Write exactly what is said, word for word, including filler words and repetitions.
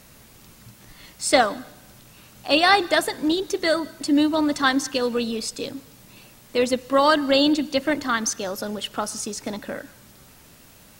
So, A I doesn't need to, build, to move on the timescale we're used to. There's a broad range of different timescales on which processes can occur.